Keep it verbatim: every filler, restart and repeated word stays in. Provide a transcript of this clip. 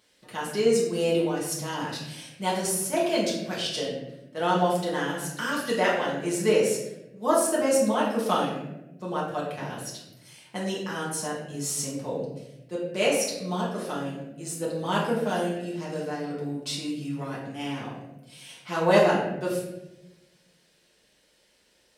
Is where do I start? Now, the second question that I'm often asked after that one is this: what's the best microphone for my podcast? And the answer is simple. The best microphone is the microphone you have available to you right now. However, before